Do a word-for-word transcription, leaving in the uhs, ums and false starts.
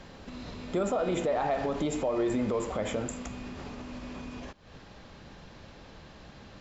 He also alleged that I had motives for raising those questions.